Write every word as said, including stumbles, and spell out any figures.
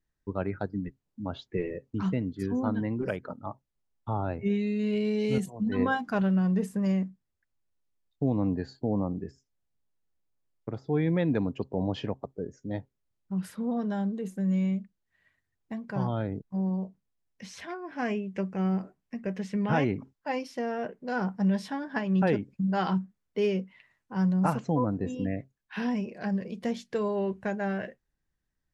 がり始めまして、あ、そう2013なんです。年ぐらいかな。はい。ええ、なそんなので、前からなんですね。そうなんです、そうなんです。だからそういう面でもちょっと面白かったですね。あ、そうなんですね。なんか、はい。こう、上海とか、なんか私、前のはい。会社が、あの、上海に拠はい。点があって、あの、あ、そそうなんですこに、ね。はい、あの、いた人から